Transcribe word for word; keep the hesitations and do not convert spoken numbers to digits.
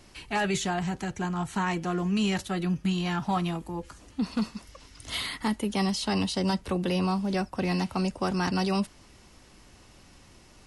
elviselhetetlen a fájdalom. Miért vagyunk mi ilyen hanyagok? Hát igen, ez sajnos egy nagy probléma, hogy akkor jönnek, amikor már nagyon